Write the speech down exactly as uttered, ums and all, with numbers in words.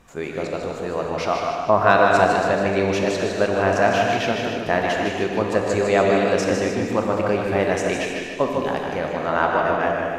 Főigazgató főorvosa. A háromszázötven milliós eszközberuházás és a digitális műtő koncepciójába illeszkező informatikai fejlesztés a világ élvonalába emel.